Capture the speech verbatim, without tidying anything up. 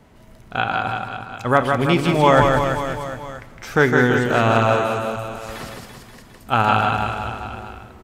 Uh, eruption. We need some more triggers of uh,